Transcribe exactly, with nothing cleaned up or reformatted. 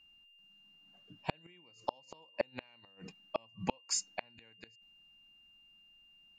Henry was also enamored of books and their distribution.